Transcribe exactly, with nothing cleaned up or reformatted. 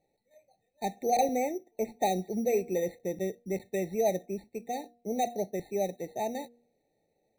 Actualment és tant un vehicle d'expressió artística, una professió artesana